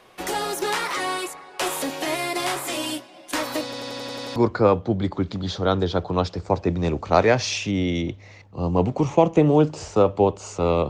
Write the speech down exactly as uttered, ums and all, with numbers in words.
Sigur că publicul timișorean deja cunoaște foarte bine lucrarea și mă bucur foarte mult să pot să